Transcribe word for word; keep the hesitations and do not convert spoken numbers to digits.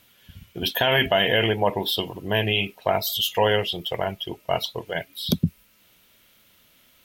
It was carried by early models of Romani-class destroyers and Taranto-class corvettes.